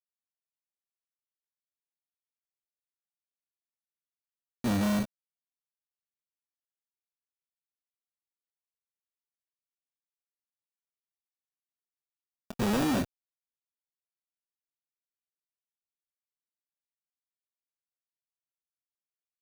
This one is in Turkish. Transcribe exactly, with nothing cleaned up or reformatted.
Hı hı. Öyle mi?